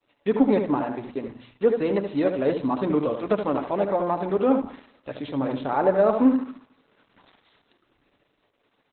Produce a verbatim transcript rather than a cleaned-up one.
Wir gucken jetzt mal ein bisschen. Wir sehen jetzt hier gleich Martin Luther. Du darfst mal nach vorne kommen, Martin Luther. Darf ich schon mal in Schale werfen.